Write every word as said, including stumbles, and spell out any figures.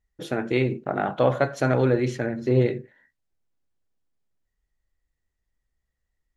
سنتين، فأنا أعتبر خدت سنة أولى دي سنتين.